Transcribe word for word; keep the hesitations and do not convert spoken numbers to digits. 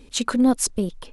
She could not speak.